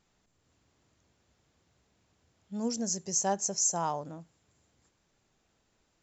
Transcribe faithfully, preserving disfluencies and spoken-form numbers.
нужно записаться в сауну